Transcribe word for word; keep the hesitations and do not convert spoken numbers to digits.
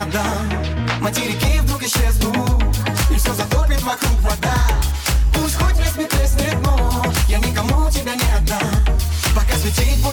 Да, материки вдруг исчезнут, и все затопит вокруг вода. Пусть хоть весь мир треснет, но я никому тебя не отдам. Пока светить